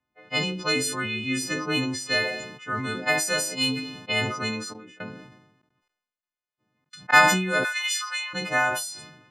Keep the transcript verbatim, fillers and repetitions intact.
Any place where you use the cleaning setting, remove excess ink and cleaning solution. After you have finished cleaning the caps,